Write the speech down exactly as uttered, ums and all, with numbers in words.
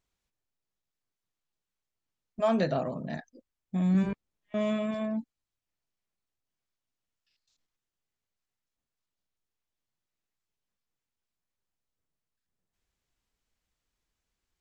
なんでだろうね。うーん。うーん。